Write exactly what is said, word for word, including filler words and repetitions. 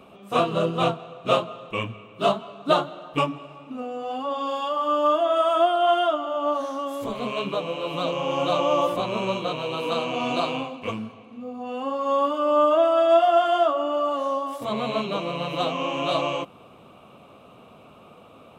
fa la la la bum la la bum fa la la la la fa la la la la la bum fa la la la la la